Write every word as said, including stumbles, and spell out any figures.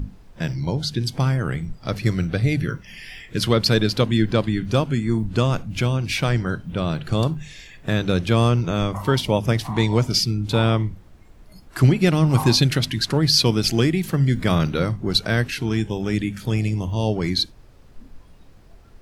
and most inspiring of human behavior. His website is w w w dot john scheimer dot com. And uh, John, uh, first of all, thanks for being with us. And um, can we get on with this interesting story? So this lady from Uganda was actually the lady cleaning the hallways